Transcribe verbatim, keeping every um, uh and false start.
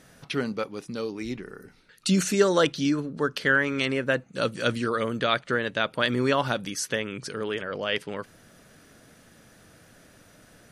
doctrine but with no leader. Do you feel like you were carrying any of that, of, of your own doctrine at that point? I mean, we all have these things early in our life when we're